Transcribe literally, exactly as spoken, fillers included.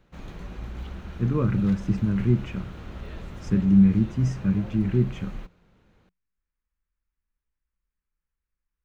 Eduardo estis malriĉa, sed li meritis fariĝi riĉa.